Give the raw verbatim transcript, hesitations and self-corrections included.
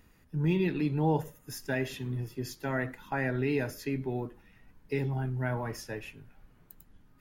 Immediately north of the station is the historic Hialeah Seaboard Airline Railway Station.